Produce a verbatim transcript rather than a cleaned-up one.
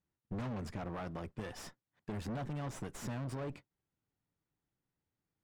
No one's got a ride like this. There's nothing else that sounds like